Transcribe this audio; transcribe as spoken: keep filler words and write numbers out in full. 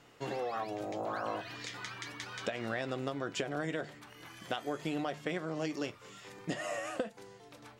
Dang random number generator. Not working in my favor lately.